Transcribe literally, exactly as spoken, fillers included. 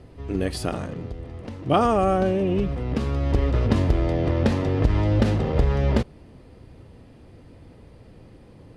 next time. Bye.